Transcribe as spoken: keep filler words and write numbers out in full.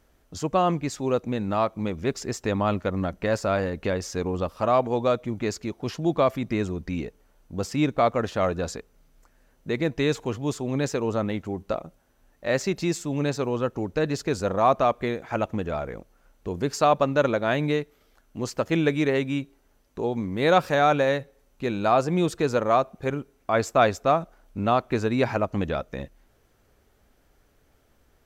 زکام کی صورت میں ناک میں وکس استعمال کرنا کیسا ہے؟ کیا اس سے روزہ خراب ہوگا کیونکہ اس کی خوشبو کافی تیز ہوتی ہے؟ بصیر کاکڑ شارجہ سے. دیکھیں تیز خوشبو سونگھنے سے روزہ نہیں ٹوٹتا, ایسی چیز سونگھنے سے روزہ ٹوٹتا ہے جس کے ذرات آپ کے حلق میں جا رہے ہوں. تو وکس آپ اندر لگائیں گے, مستقل لگی رہے گی, تو میرا خیال ہے کہ لازمی اس کے ذرات پھر آہستہ آہستہ ناک کے ذریعے حلق میں جاتے ہیں.